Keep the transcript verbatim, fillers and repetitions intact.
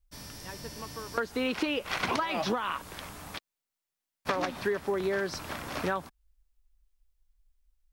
Now he sets him up for reverse D D T, leg oh. drop. For like three or four years, you know.